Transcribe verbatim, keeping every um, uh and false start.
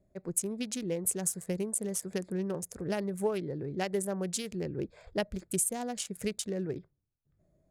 puțin vigilenți la suferințele sufletului nostru, la nevoile lui, la dezamăgirile lui, la plictiseala și fricile lui.